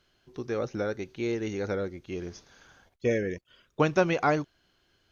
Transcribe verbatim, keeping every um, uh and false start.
tú te vas a la hora que quieres, llegas a la hora que quieres. Chévere. Cuéntame algo